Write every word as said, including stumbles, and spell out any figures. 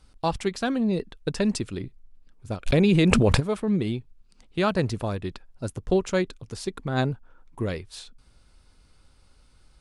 After examining it attentively, without any hint whatever from me, he identified it as the portrait of the sick man, Graves.